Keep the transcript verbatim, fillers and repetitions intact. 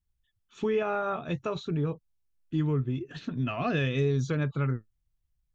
Fui a Estados Unidos y volví. No, eh, suena extraordinario.